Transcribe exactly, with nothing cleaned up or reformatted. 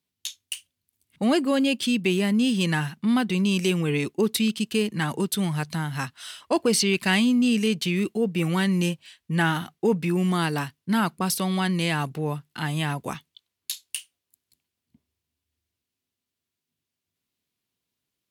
O nweghị onye ka ibe ya n'ihi na mmadụ niile nwere otu ikike na otu nhatanha. O kwesịrị ka anyị niile jiri obi nwanne na obi umeala na-akpaso nwanne abụọ anyị agwa.